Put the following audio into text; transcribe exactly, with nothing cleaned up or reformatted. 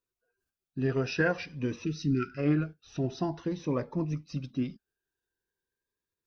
Les recherches de Susina Hale sont centrées sur la conductivité.